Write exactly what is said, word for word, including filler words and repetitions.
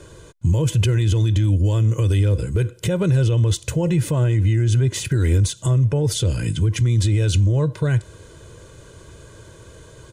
Most attorneys only do one or the other, but Kevin has almost twenty-five years of experience on both sides, which means he has more practice.